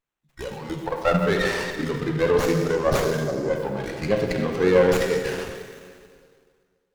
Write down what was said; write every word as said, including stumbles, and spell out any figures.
Digamos, lo importante y lo primero siempre va a ser en la vida comedia. Fíjate que no sé, a ver que